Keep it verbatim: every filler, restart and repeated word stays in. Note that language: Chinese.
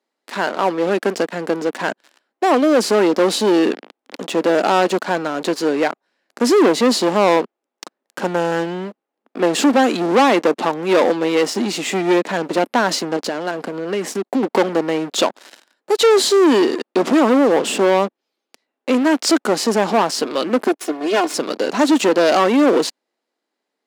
看啊，我们也会跟着看跟着看。那我那个时候也都是觉得啊，就看啊，就这样。可是有些时候，可能美术班以外的朋友，我们也是一起去约看比较大型的展览，可能类似故宫的那一种。那就是有朋友会问我说：“哎，那这个是在画什么？那个怎么样什么的？”他就觉得哦，因为我是